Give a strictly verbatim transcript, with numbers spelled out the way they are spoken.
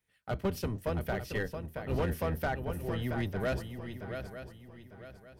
I put some fun I facts here. Fun facts and one here. fun fact before you read the rest. You read the rest.